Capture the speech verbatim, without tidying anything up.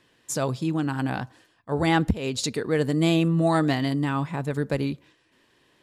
So he went on a, a rampage to get rid of the name Mormon and now have everybody